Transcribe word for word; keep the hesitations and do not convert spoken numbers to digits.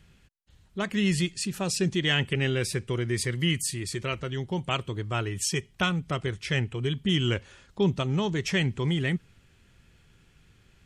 La crisi si fa sentire anche nel settore dei servizi. Si tratta di un comparto che vale il settanta per cento del P I L, conta novecentomila imprese.